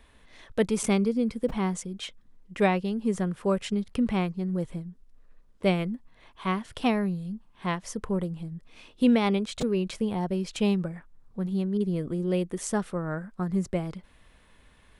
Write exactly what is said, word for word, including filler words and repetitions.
but descended into the passage, dragging his unfortunate companion with him. Then, half carrying, half supporting him, he managed to reach the abbé's chamber, when he immediately laid the sufferer on his bed.